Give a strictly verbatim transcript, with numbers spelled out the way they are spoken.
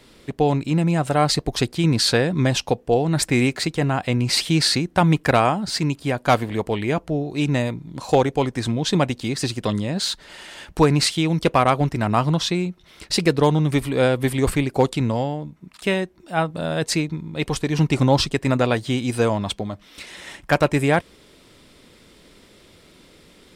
Λοιπόν, είναι μια δράση που ξεκίνησε με σκοπό να στηρίξει και να ενισχύσει τα μικρά συνοικιακά βιβλιοπωλεία που είναι χώροι πολιτισμού σημαντικοί στις γειτονιές, που ενισχύουν και παράγουν την ανάγνωση, συγκεντρώνουν βιβλιοφιλικό κοινό και έτσι υποστηρίζουν τη γνώση και την ανταλλαγή ιδεών, ας πούμε. Κατά τη διάρκεια